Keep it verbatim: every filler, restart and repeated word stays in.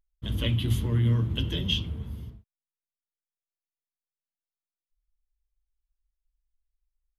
And thank you for your attention.